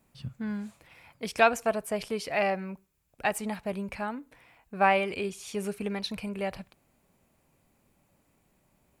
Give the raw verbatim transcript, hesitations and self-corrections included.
Hm. Ich glaube, es war tatsächlich, ähm, als ich nach Berlin kam, weil ich hier so viele Menschen kennengelernt habe,